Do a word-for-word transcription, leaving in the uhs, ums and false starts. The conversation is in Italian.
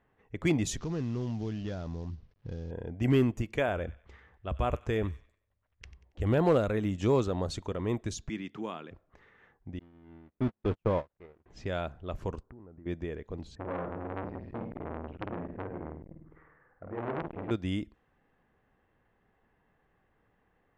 E quindi, siccome non vogliamo eh, dimenticare la parte, chiamiamola religiosa, ma sicuramente spirituale, di tutto ciò che si ha la fortuna di vedere quando si abbiamo deciso di